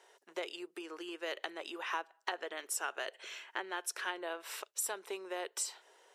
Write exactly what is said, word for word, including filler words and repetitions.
that you believe it and that you have evidence of it. And that's kind of something that